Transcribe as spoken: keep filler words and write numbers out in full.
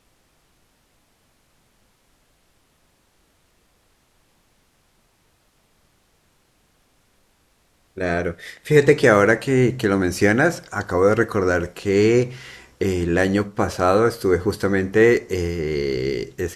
Claro. Fíjate que ahora que, que lo mencionas, acabo de recordar que eh, el año pasado estuve justamente eh,